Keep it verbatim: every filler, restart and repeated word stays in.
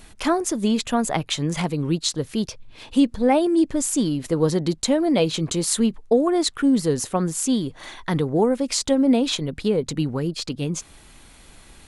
Counts of these transactions having reached Lafitte, he plainly perceived there was a determination to sweep all his cruisers from the sea, and a war of extermination appeared to be waged against him.